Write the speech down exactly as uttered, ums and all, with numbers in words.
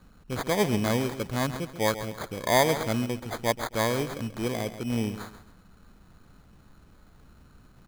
The story we know is the township vortex where all assemble to swap stories and feel out the news.